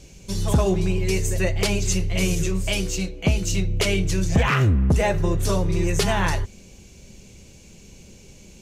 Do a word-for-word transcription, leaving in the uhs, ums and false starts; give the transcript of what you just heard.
Told me it's the ancient angels, ancient, ancient angels, yeah. Devil told me it's not.